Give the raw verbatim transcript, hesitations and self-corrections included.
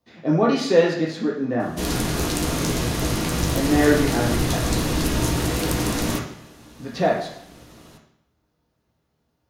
And what he says gets written down. And there you have the text. The text.